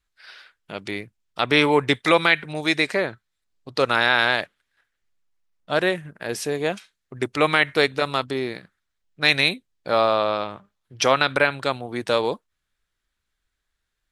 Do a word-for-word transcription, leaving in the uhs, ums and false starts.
अभी अभी वो डिप्लोमेट मूवी देखे, वो तो नया है। अरे ऐसे क्या? डिप्लोमेट तो एकदम अभी। नहीं नहीं, अ, जॉन अब्राहम का मूवी था वो।